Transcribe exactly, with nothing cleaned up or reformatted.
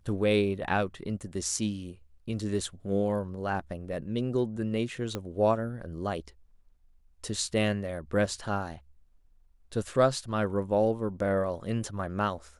to wade out into the sea, into this warm lapping that mingled the natures of water and light, to stand there breast high, to thrust my revolver barrel into my mouth